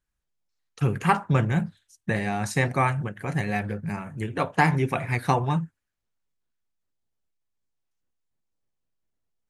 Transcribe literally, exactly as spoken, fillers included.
thử thách mình á, để ờ, xem coi mình có thể làm được ờ, những động tác như vậy hay không á.